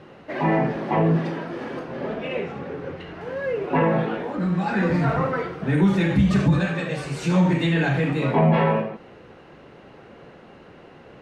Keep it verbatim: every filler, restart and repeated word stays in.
No mames. Me gusta el pinche poder de decisión que tiene la gente.